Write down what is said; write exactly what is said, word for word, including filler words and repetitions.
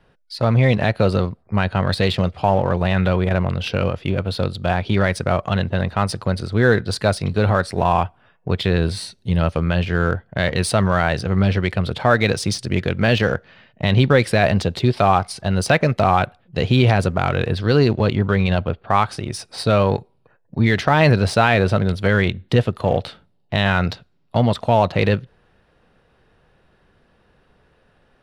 So I'm hearing echoes of my conversation with Paul Orlando. We had him on the show a few episodes back. He writes about unintended consequences. We were discussing Goodhart's law, which is, you know, if a measure uh, is summarized, if a measure becomes a target, it ceases to be a good measure. And he breaks that into two thoughts. And the second thought that he has about it is really what you're bringing up with proxies. So what you're trying to decide is something that's very difficult and almost qualitative.